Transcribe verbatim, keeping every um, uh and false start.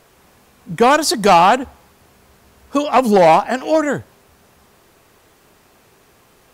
God is a God who of law and order.